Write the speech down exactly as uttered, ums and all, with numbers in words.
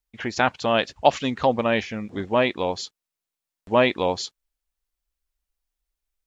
increased appetite, often in combination with weight loss. Weight loss.